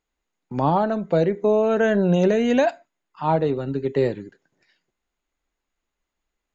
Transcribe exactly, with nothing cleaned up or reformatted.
மானம் பறிபோற நிலையில ஆடை வந்துகிட்டே இருக்குது.